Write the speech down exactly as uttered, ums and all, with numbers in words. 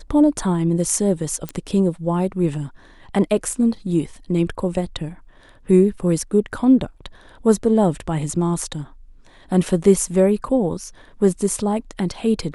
Upon a time in the service of the king of Wide River, an excellent youth named Corvetto, who, for his good conduct, was beloved by his master, and for this very cause was disliked and hated